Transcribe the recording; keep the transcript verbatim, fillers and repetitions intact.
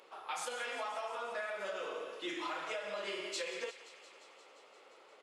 असं काही वातावरण तयार झालं की भारतीयांमध्ये चैतन्य